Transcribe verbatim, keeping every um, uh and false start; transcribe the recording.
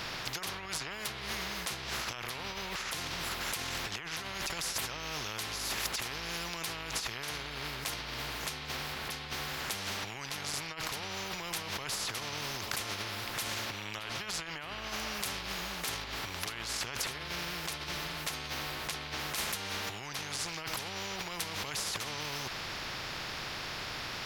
друзей хороших лежать осталось в темноте у незнакомого поселка на безымянной высоте. У незнакомого поселка